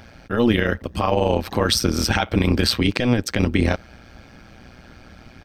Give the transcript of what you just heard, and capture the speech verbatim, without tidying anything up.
earlier, the powwow, of course, is happening this weekend. It's going to be happening